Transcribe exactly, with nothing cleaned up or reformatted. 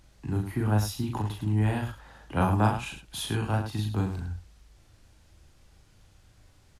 Nos cuirassiers continuèrent leur marche sur Ratisbonne.